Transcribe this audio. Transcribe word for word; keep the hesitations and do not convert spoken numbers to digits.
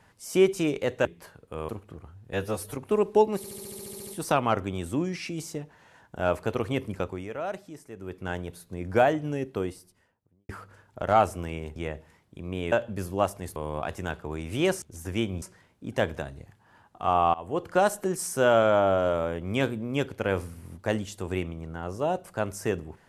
Сети — это структура. Это структура полностью самоорганизующиеся, в которых нет никакой иерархии, следовательно, они абсолютно эгальные, то есть у них разные имеют безвластный одинаковый вес, звенья и так далее. А вот Кастельс не, некоторое количество времени назад, в конце двух